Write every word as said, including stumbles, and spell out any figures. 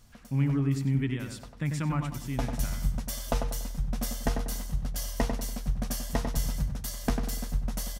when we release new videos. Thanks so much. We'll see you next time.